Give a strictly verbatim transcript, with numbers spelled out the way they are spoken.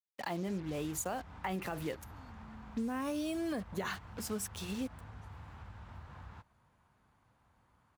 einem Laser eingraviert. Nein! Ja, sowas geht.